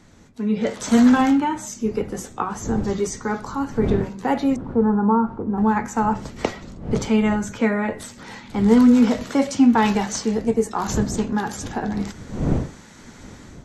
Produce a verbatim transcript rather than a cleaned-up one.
When you hit ten buying guests, you get this awesome veggie scrub cloth. We're doing veggies, cleaning them off, getting the wax off, potatoes, carrots. And then when you hit fifteen buying guests, you get these awesome sink mats to put underneath.